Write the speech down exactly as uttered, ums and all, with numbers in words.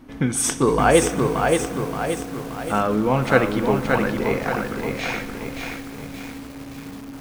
Slide, slide, slide, slide. Uh, we want to try to keep on trying to keep on day average.